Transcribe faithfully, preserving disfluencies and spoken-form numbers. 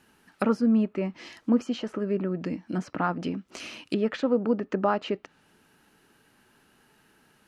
розуміти, ми всі щасливі люди, насправді. І якщо ви будете бачити